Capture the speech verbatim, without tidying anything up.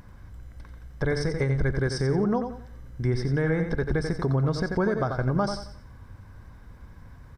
trece entre trece, uno. diecinueve entre trece, como no se puede, baja nomás.